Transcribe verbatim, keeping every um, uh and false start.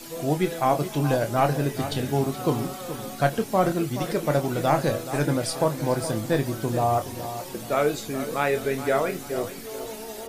Covid ஆபத்துள்ள நாடுகளுக்கு செல்வோருக்கும் கட்டுப்பாடுகள் விதிக்கப்படவுள்ளதாக பிரதமர் ஸ்காட் மாரிசன் தெரிவித்துள்ளார். Those who may have been going for